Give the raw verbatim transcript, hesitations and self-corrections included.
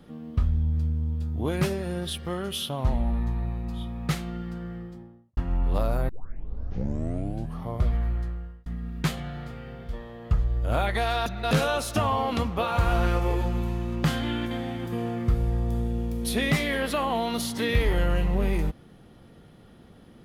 whisper songs like heart. I got dust on the Bible, tears on the steering wheel.